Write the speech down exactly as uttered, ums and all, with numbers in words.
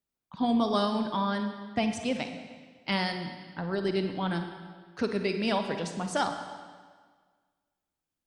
home alone on Thanksgiving, and I really didn't want to cook a big meal for just myself.